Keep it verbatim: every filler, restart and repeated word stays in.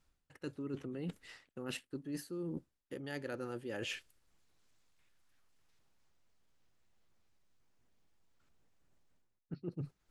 arquitetura também. Então acho que tudo isso eh, me agrada na viagem.